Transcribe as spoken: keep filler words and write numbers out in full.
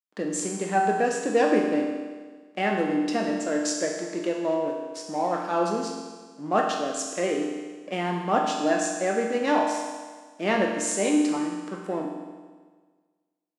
seem to have the best of everything, and the lieutenants are expected to get along with smaller houses, much less pay, and much less everything else, and at the same time perform